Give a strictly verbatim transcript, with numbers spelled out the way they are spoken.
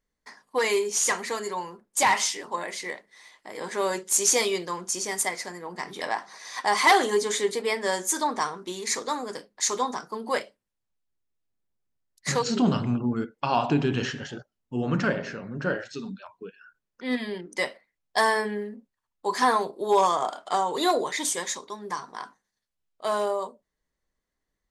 会享受那种驾驶，或者是呃有时候极限运动、极限赛车那种感觉吧。呃，还有一个就是这边的自动挡比手动的手动挡更贵，呃，自动挡车更贵啊，对对对，是的，是的，我们这儿也是，我们这儿也是自动比较贵。嗯，对，嗯，我看我呃，因为我是学手动挡嘛，呃，